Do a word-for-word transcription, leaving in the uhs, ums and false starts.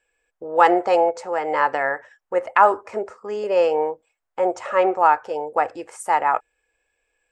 one thing to another without completing and time blocking what you've set out.